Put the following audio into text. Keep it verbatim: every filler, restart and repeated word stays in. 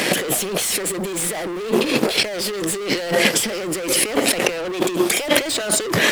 Ça faisait des années que, je veux dire, ça aurait dû être fait. Fait qu'on était très, très chanceux